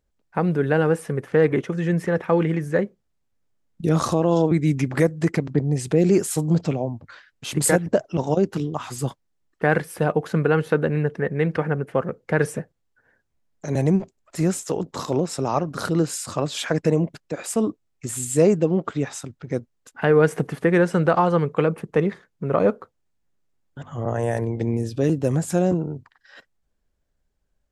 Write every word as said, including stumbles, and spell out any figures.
الحمد لله. انا بس متفاجئ، شفت جون سينا اتحول هيل ازاي؟ يا خرابي، دي دي بجد كانت بالنسبة لي صدمة العمر. مش دي كارثه. مصدق لغاية اللحظة. كارثه اقسم بالله، مش مصدق ان انت نمت واحنا بنتفرج. كارثه. أنا نمت يا اسطى، قلت خلاص العرض خلص، خلاص مفيش حاجة تانية ممكن تحصل. ازاي ده ممكن يحصل بجد؟ ايوه يا اسطى، بتفتكر اصلا ده اعظم انقلاب في التاريخ من رايك؟ أنا يعني بالنسبة لي ده مثلا